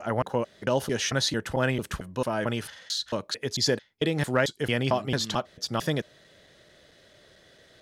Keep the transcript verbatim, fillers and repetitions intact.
I want to quote Adelphia Shaughnessy or twenty of book five twenty books. It's he said, hitting right if any taught me has taught it's nothing.